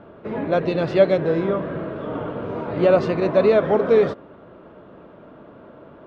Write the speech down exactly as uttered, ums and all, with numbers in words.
la tenacidad que han tenido, y a la Secretaría de Deportes